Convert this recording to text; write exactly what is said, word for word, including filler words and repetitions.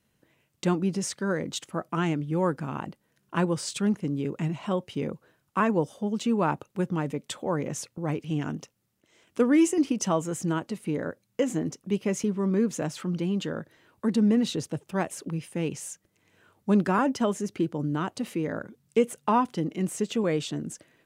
Don't be discouraged, for I am your God. I will strengthen you and help you. I will hold you up with my victorious right hand." The reason he tells us not to fear isn't because he removes us from danger or diminishes the threats we face. When God tells his people not to fear, it's often in situations